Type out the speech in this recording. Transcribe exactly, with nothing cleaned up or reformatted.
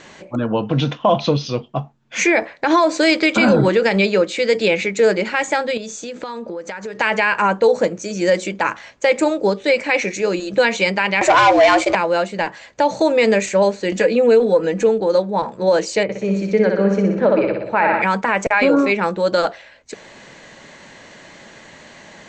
我我不知道，说实话。是，然后所以对这个我就感觉有趣的点是这里，它相对于西方国家，就是大家啊都很积极的去打，在中国最开始只有一段时间大家说啊我要去打我要去打，到后面的时候，随着因为我们中国的网络信信息真的更新的特别快，然后大家有非常多的。